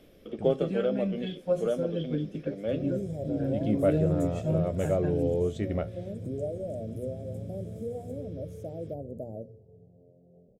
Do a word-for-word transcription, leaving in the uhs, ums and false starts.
Ότι φορέματος είναι συγκεκριμένη. Εκεί υπάρχει ένα, ένα μεγάλο ζήτημα.